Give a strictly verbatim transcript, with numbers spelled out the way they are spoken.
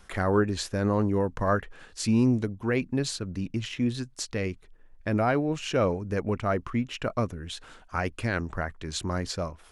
Cowardice then on your part, seeing the greatness of the issues at stake, and I will show that what I preach to others I can practice myself.